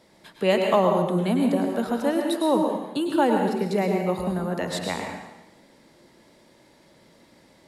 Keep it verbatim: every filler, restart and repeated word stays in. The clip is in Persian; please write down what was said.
باید آب و دونه میداد. به خاطر تو. این کاری بود که جلیل با خانوادش کرد.